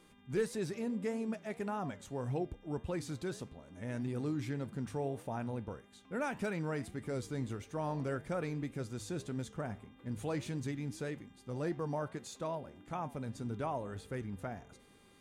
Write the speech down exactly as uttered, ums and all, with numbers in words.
This is in-game economics where hope replaces discipline and the illusion of control finally breaks. They're not cutting rates because things are strong. They're cutting because the system is cracking. Inflation's eating savings. The labor market's stalling. Confidence in the dollar is fading fast.